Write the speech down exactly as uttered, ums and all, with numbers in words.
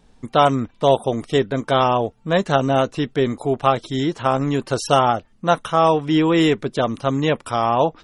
ตันต่อของเขตดังกล่าวในฐานะที่เป็นคู่ภาคีทางยุทธศาสตร์นักข่าว วี โอ เอ ประจำทำเนียบขาว